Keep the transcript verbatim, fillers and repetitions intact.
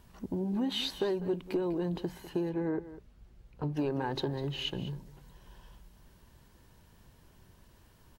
wish they would go into theater of the imagination.